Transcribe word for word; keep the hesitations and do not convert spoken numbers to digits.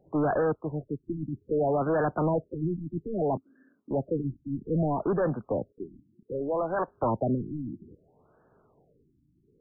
ja eettisesti siirryttäjä ja vieläpä näistä ihmisiä täällä ja kehittää omaa identiteettiä. Ei ole helppoa tänne ihmisiä.